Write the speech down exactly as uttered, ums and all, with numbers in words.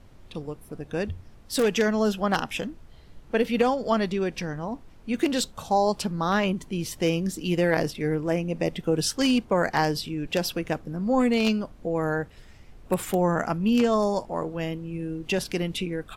to look for the good. So a journal is one option. But if you don't want to do a journal, you can just call to mind these things either as you're laying in bed to go to sleep, or as you just wake up in the morning, or before a meal, or when you just get into your